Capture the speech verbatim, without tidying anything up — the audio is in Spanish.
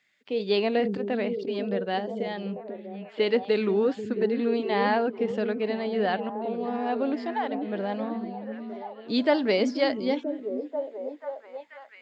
Que lleguen los extraterrestres y en verdad sean seres de luz súper iluminados que solo quieren ayudarnos como a evolucionar, en verdad no. Y tal vez ya, ya